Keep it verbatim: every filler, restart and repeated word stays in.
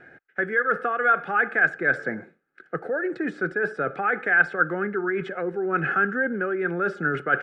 Have you ever thought about podcast guesting? According to Statista, podcasts are going to reach over one hundred million listeners by